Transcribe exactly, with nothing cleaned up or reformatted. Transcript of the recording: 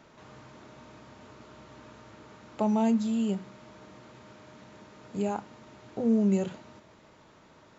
помоги я умер